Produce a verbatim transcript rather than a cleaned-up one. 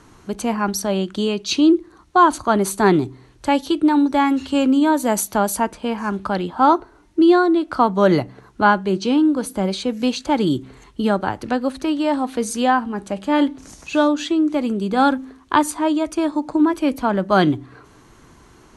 و طی همسایگی چین و افغانستان تاکید نمودند که نیاز است تا سطح همکاری‌ها میان کابل و بیجینگ گسترش بیشتری یابد. به گفته حافظیه احمد تکل، ژائو شینگ در این دیدار از هیئت حکومت طالبان